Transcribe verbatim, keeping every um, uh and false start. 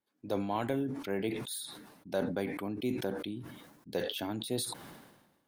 The model predicts that by twenty thirty, the chances